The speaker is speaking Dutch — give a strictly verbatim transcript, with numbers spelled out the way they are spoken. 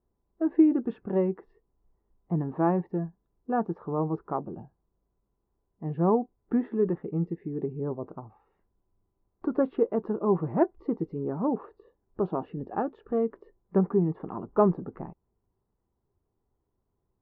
een vierde bespreekt en een vijfde laat het gewoon wat kabbelen. En zo puzzelen de geïnterviewden heel wat af. Totdat je het erover hebt, zit het in je hoofd. Pas als je het uitspreekt, dan kun je het van alle kanten bekijken.